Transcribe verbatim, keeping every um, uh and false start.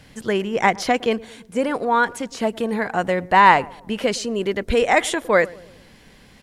lady at check-in didn't want to check in her other bag because she needed to pay extra for it.